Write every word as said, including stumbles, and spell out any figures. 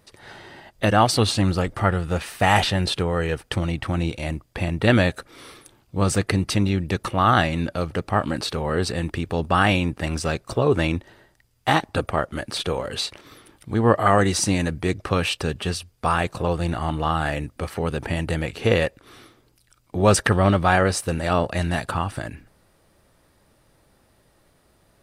It also seems like part of the fashion story of twenty twenty and pandemic was a continued decline of department stores and people buying things like clothing at department stores. We were already seeing a big push to just buy clothing online before the pandemic hit. Was coronavirus the nail in that coffin?